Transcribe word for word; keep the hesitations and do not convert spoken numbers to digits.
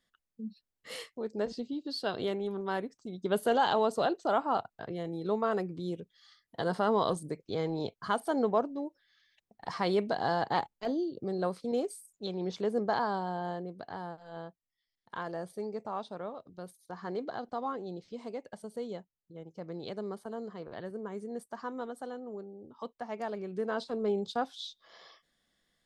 وتنشفيه في الشم يعني من معرفتي بيكي. بس لا، هو سؤال بصراحة يعني له معنى كبير. أنا فاهمة قصدك، يعني حاسة إنه برضو هيبقى أقل من لو في ناس، يعني مش لازم بقى نبقى على سنجة عشرة، بس هنبقى طبعا يعني في حاجات أساسية. يعني كبني آدم مثلا هيبقى لازم عايزين نستحمى مثلا ونحط حاجة على جلدنا عشان ما ينشفش.